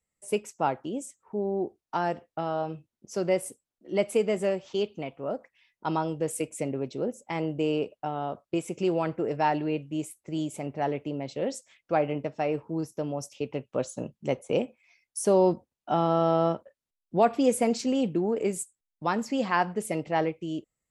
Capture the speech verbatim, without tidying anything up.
six parties who are, um, so there's, let's say there's a hate network among the six individuals, and they uh, basically want to evaluate these three centrality measures to identify who's the most hated person, let's say. So uh, what we essentially do is, once we have the centrality